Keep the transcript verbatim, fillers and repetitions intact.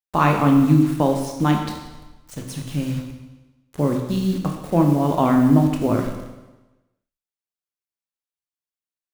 "Fie on you, false knight," said Sir Kay, "for ye of Cornwall are not worth